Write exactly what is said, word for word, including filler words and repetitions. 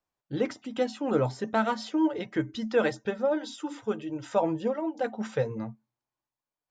L'explication de leur séparation est que Peter Espevoll souffre d'une forme violente d'acouphènes.